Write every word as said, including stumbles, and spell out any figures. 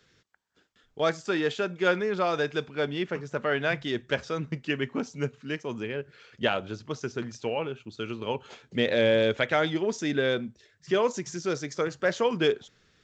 Ouais, c'est ça. Il a shotgunné, genre, d'être le premier. Fait que ça fait un an qu'il n'y a personne québécois sur Netflix, on dirait. Regarde, je sais pas si c'est ça l'histoire, là. Je trouve ça juste drôle. Mais, euh, fait qu'en gros, c'est le. Ce qui est drôle, c'est que c'est ça. C'est que c'est un special de